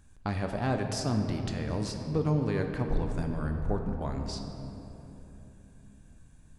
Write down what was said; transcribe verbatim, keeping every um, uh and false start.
I have added some details, but only a couple of them are important ones.